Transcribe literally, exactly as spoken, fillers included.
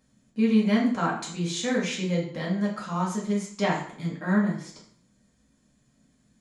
Beauty then thought to be sure she had been the cause of his death in earnest.